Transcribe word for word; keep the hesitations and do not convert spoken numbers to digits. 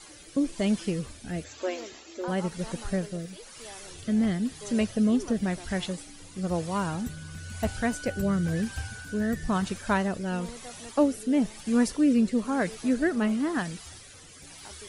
"Oh, thank you," I exclaimed, delighted with the privilege. And then, to make the most of my precious little while, I pressed it warmly, whereupon she cried out loud, "Oh, Smith, you are squeezing too hard. You hurt my hand."